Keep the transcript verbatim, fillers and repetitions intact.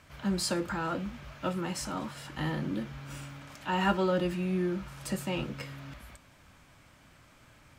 I'm so proud of myself, and I have a lot of you to thank.